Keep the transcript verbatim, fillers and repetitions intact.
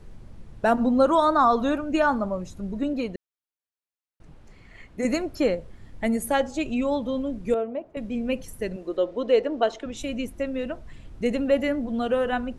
Ben bunları o an ağlıyorum diye anlamamıştım. Bugün giydim. Dedim ki hani sadece iyi olduğunu görmek ve bilmek istedim bu da. Bu dedim başka bir şey de istemiyorum dedim ve dedim bunları öğrenmek